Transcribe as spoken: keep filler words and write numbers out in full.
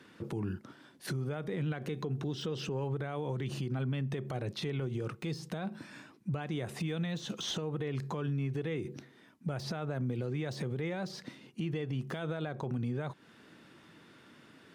Liverpool, ciudad en la que compuso su obra originalmente para cello y orquesta, Variaciones sobre el Kol Nidre, basada en melodías hebreas y dedicada a la comunidad